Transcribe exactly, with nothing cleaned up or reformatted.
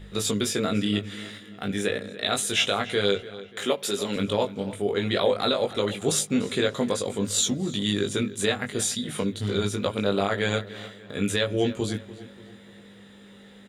Das so ein bisschen an die an diese erste starke Klopp-Saison in Dortmund, wo irgendwie auch, alle auch, glaube ich, wussten, okay, da kommt was auf uns zu, die sind sehr aggressiv und äh, sind auch in der Lage, in sehr hohen Positionen